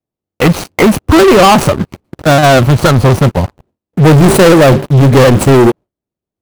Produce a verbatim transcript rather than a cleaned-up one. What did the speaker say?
it's it's pretty awesome uh, for something so simple. Would you say like you get into